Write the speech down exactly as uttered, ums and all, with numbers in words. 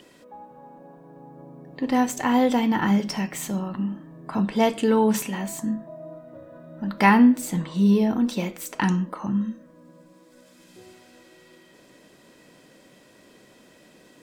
Du darfst all deine Alltagssorgen komplett loslassen und ganz im Hier und Jetzt ankommen.